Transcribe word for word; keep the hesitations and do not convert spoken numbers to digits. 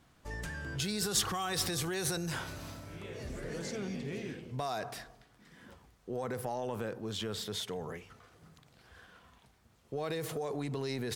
Jesus Christ is risen. He is risen indeed. But what if all of it was just a story? What if what we believe is